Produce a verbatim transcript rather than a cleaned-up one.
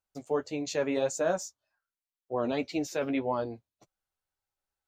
fourteen Chevy S S or a nineteen seventy-one